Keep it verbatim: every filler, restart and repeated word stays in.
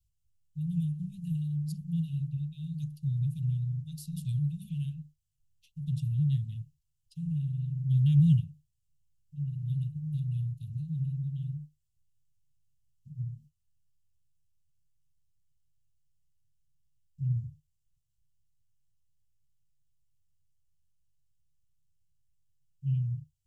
Nhưng mà không biết là ví dụ như là cái cái đặc thù cái phần này bác sĩ chủ yếu nữ hay là cái phần chẩn đoán hình ảnh này chắc là nhiều nam hơn à? Nên là nên là cũng đều đều cả nữ và nam với nhau. Ừ. Ừ. Ừ.